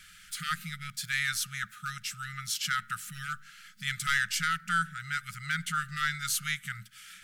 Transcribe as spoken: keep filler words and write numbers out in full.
talking about today as we approach Romans chapter four. The entire chapter, I met with a mentor of mine this week, and